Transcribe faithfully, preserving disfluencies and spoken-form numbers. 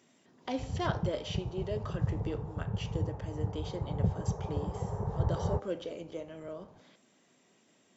I felt that she didn't contribute much to the presentation in the first place, or the whole project in general.